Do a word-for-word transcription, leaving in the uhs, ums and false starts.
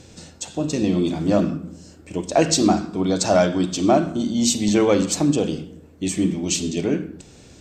첫 번째 내용이라면 비록 짧지만 또 우리가 잘 알고 있지만 이 이십이 절과 이십삼 절이 예수님이 누구신지를